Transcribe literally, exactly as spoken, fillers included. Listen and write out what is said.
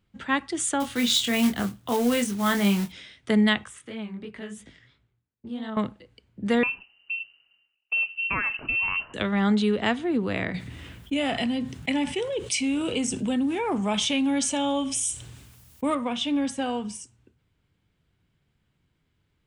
Practice self-restraint of always wanting the next thing, because, you know, there's around you everywhere. Yeah, and I, and I feel like, too, is when we're rushing ourselves, we're rushing ourselves